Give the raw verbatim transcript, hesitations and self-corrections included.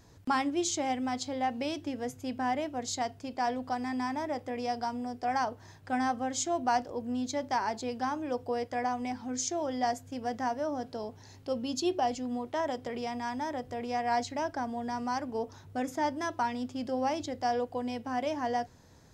માંડવી શહેરમાં છેલ્લા બે દિવસથી ભારે વરસાદથી તાલુકાના નાના રતડિયા ગામનો તળાવ ઘણા વર્ષો બાદ ઓગની જતા આજે ગામ લોકોએ તળાવને હર્ષોલ્લાસથી વધાવ્યો હતો, તો બીજી બાજુ મોટા રતડિયા, નાના રતડિયા, રાજડા ગામોના માર્ગો વરસાદના પાણીથી ધોવાઈ જતા લોકોને ભારે હાલાકી